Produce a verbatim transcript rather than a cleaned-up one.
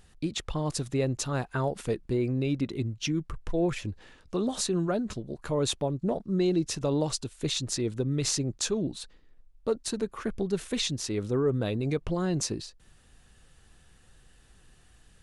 each part of the entire outfit being needed in due proportion, the loss in rental will correspond not merely to the lost efficiency of the missing tools, but to the crippled efficiency of the remaining appliances.